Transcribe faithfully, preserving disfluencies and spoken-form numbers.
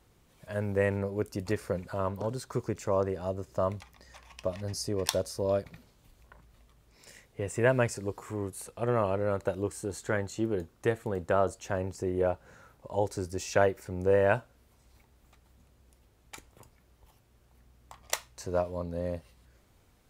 And then with your different, um, I'll just quickly try the other thumb button and see what that's like. Yeah, see, that makes it look, I don't know, I don't know if that looks so strange to you, but it definitely does change the, uh, alters the shape from there to that one there.